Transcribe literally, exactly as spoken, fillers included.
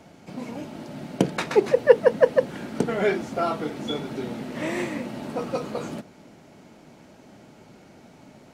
Alright, stop it and send it to me.